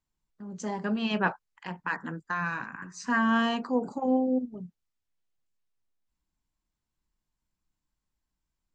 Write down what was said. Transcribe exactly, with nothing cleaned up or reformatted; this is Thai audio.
น้องแจก็มีแบบแอบปาดน้ำตาใช่โคโค่